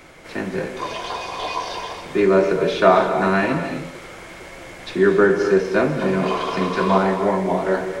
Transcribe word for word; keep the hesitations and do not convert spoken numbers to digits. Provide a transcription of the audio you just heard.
tend to be less of a shock nine to your bird system. They don't seem to mind warm water.